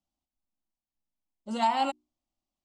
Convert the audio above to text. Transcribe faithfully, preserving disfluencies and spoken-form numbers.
O sea,